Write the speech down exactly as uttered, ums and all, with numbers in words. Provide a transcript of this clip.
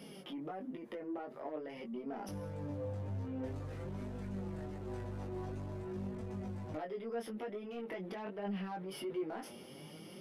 akibat ditembak oleh Dimas. Raja juga sempat ingin kejar dan habisi Dimas,